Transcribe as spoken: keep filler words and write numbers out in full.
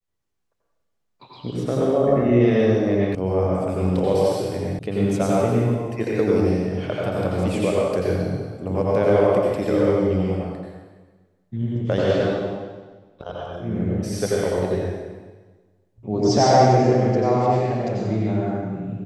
بص أنا رأيي يعني هو في المتوسط يعني يمكن ساعتين كتير قوي يعني حتى انت مفيش وقت اللي هو تضيع وقت كتير قوي من يومك بعيدا عن الصحة وكده يعني. والساعة دي لازم تلعب فيها كام تمرينة؟